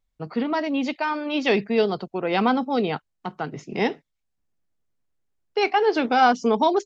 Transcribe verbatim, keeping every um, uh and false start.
車でにじかん以上行くようなところ、山の方にああったんですね。で、彼女がそのホームス